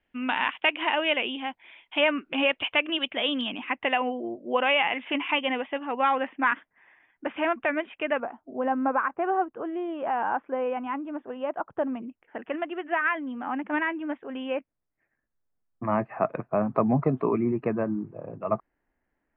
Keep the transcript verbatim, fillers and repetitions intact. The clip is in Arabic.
ما احتاجها قوي الاقيها. هي هي بتحتاجني بتلاقيني، يعني حتى لو ورايا ألفين حاجة انا بسيبها وبقعد اسمعها. بس هي ما بتعملش كده بقى، ولما بعاتبها بتقولي آه، اصل يعني عندي مسؤوليات اكتر منك. فالكلمة دي بتزعلني، ما انا كمان عندي مسؤوليات. معاك حق فعلا. طب ممكن تقولي لي كده ال- العلاقة